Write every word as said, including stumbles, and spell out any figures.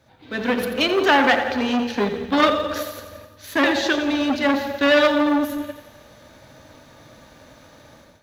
Whether it's indirectly through books, social media, films,